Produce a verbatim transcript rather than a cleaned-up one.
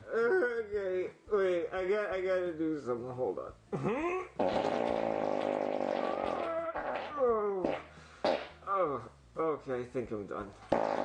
Okay, wait, I got, I gotta do something. Hold on. Oh, oh, okay, I think I'm done.